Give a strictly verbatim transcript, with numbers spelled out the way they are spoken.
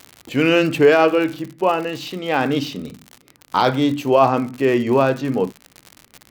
주는 죄악을 기뻐하는 신이 아니시니 악이 주와 함께 유하지 못